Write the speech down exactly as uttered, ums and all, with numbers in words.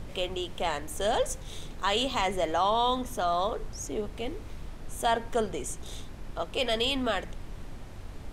second E cancels. I has a long sound, so you can circle this. Okay, ನಾನು ಏನು ಮಾಡ್ತೀನಿ